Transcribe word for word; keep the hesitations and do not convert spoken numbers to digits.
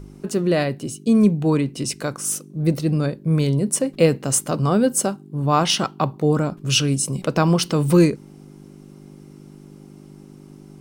сопротивляетесь и не боретесь, как с ветряной мельницей, это становится ваша опора в жизни, потому что вы